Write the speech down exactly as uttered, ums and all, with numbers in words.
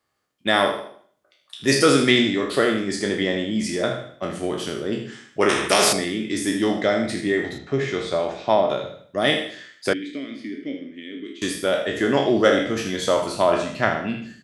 Now, this doesn't mean that your training is going to be any easier, unfortunately. What it does mean is that you're going to be able to push yourself harder, right? So you're starting to see the problem here, which is that if you're not already pushing yourself as hard as you can,